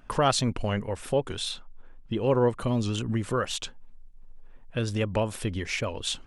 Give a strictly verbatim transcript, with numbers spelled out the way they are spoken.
crossing point or focus, the order of cones is reversed, as the above figure shows.